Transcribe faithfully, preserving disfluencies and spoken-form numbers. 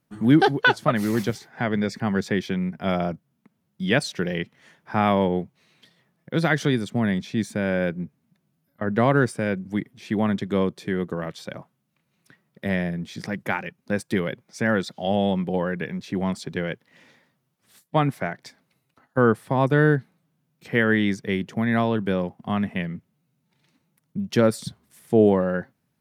we it's funny. We were just having this conversation uh, yesterday. How it was actually this morning. She said our daughter said we she wanted to go to a garage sale, and she's like, "Got it, let's do it." Sarah's all on board, and she wants to do it. Fun fact: her father carries a twenty dollar bill on him just for